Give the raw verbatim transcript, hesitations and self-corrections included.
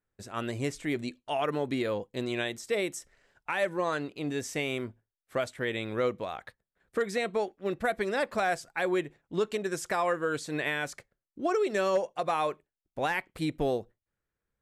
on the history of the automobile in the United States, I have run into the same frustrating roadblock. For example, when prepping that class, I would look into the Scholarverse and ask, what do we know about black people